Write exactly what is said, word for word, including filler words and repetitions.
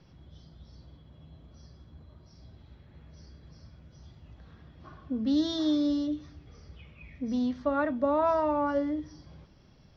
B. B for ball.